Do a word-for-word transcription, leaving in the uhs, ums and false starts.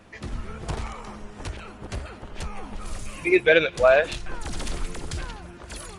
You think it's better than Flash?